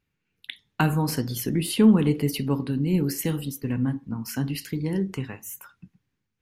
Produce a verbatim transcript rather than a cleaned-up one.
Avant sa dissolution, elle était subordonnée au Service de la maintenance industrielle terrestre.